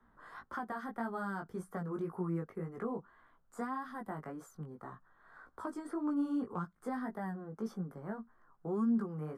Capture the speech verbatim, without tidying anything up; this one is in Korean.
파다하다와 비슷한 우리 고유어 표현으로 짜하다가 있습니다. 퍼진 소문이 왁자하다는 뜻인데요. 온 동네에